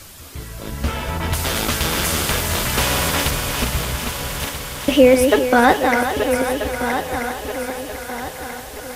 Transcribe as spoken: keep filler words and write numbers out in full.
Here's the butt. Here's the butt.